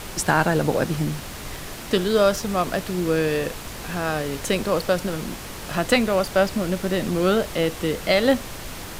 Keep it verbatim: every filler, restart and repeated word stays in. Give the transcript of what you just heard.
starter, eller hvor er vi henne? Det lyder også som om, at du øh, har tænkt over spørgsmålene, har tænkt over spørgsmålene på den måde, at øh, alle